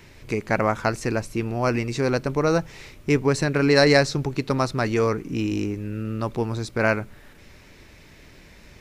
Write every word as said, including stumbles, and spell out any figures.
que Carvajal se lastimó al inicio de la temporada y pues en realidad ya es un poquito más mayor y no podemos esperar